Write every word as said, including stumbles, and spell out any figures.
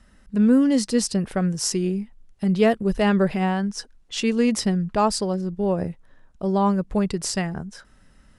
The moon is distant from the sea, and yet with amber hands she leads him, docile as a boy, along appointed sands.